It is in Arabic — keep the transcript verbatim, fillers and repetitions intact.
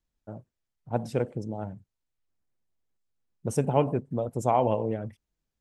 محدش ركز معاها. بس انت حاولت تصعبها قوي يعني.